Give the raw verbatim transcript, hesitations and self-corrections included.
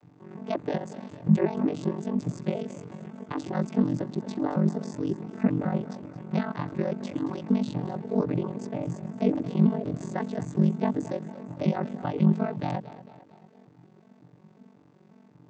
Get this, during missions into space, astronauts can lose up to two hours of sleep per night. Now, after a two-week mission of orbiting in space, they've accumulated such a sleep deficit, they are fighting for a bed.